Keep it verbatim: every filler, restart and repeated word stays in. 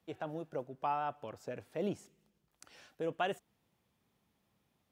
y está muy preocupada por ser feliz. Pero parece